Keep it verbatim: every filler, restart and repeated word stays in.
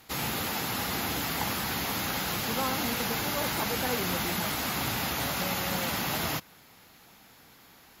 一番本当僕の食べたい梅です。